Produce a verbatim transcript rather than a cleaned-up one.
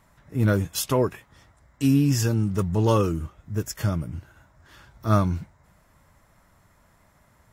you know, start easing the blow that's coming. Um,